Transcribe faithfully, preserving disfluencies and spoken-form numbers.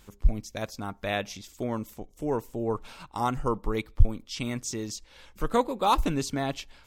points. That's not bad. She's four and four, four of four on her break point chances. For Coco Gauff in this match,